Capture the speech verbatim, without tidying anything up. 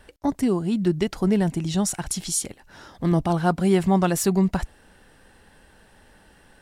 en théorie de détrôner l'intelligence artificielle. On en parlera brièvement dans la seconde partie.